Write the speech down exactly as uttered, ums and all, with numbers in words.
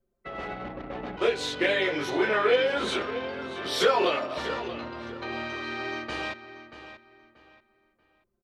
This game's winner is Zelda.